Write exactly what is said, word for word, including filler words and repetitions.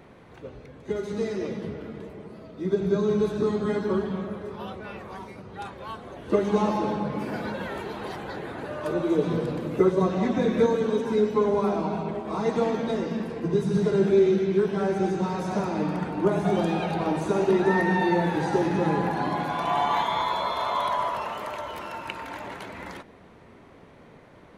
Coach Stanley, you've been building this program for Coach Laughlin. Coach Laughlin, you've been building this team for a while. I don't think that this is going to be your guys' last time wrestling on Sunday night here at the state tournament.